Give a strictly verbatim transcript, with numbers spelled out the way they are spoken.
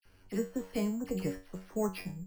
It is the same with the gift of fortune.